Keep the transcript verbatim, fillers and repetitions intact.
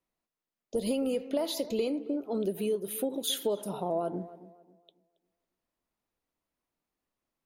Der hinge hjir plastic linten om de wylde fûgels fuort te hâlden.